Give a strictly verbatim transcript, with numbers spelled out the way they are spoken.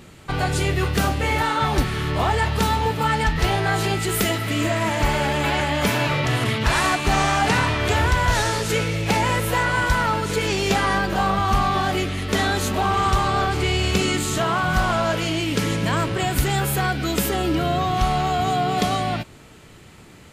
Tive o campeão, olha como vale a pena a gente ser fiel. Agora cante, exalte, adore, transborde e chore na presença do Senhor.